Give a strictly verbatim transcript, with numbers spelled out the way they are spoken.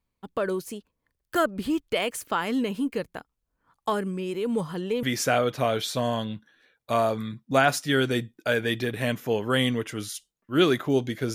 पड़ोसी कभी tax file नहीं करता और मेरे मोहल्ले में sabotage song. Um, last year they uh, they did Handful of Rain, which was really cool because